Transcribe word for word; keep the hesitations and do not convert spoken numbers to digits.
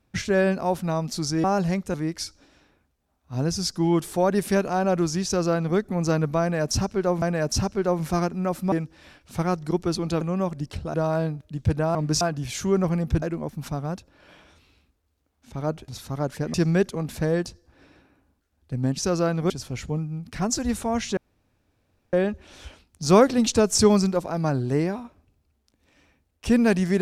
Stellenaufnahmen zu sehen. Mal hängt er unterwegs. Alles ist gut. Vor dir fährt einer, du siehst da seinen Rücken und seine Beine. Er zappelt auf, Beine, er zappelt auf dem Fahrrad und auf dem Fahrradgruppe ist unter nur noch die Pedalen, die Pedalen, die Schuhe noch in den Pedalen auf dem Fahrrad. Fahrrad. Das Fahrrad fährt hier mit und fällt. Der Mensch ist da seinen Rücken, ist verschwunden. Kannst du dir vorstellen, Säuglingsstationen sind auf einmal leer. Kinder, die weder